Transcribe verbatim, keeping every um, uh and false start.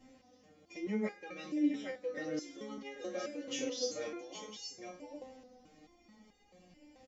Can you recommend any recommend a school near the Leopard Church Bible Church Singapore?